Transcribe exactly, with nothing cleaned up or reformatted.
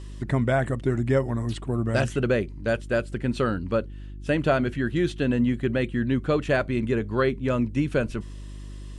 to come back up there to get one of those quarterbacks. That's the debate. That's that's the concern. But same time, if you're Houston and you could make your new coach happy and get a great young defensive